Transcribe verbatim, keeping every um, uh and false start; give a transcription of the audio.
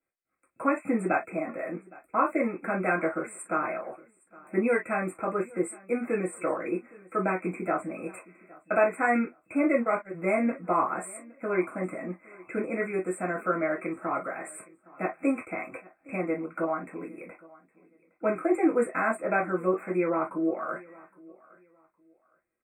questions about Tandon often come down to her style. The New York Times published this infamous story from back in two thousand eight about a time Tandon brought her then boss, Hillary Clinton, to an interview at the Center for American Progress, that think tank Tandon would go on to lead. When Clinton was asked about her vote for the Iraq War,